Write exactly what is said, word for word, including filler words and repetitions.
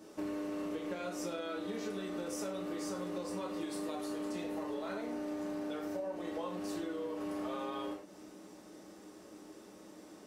because uh, usually the seven thirty-seven does not use flaps fifteen for the landing. Therefore, we want to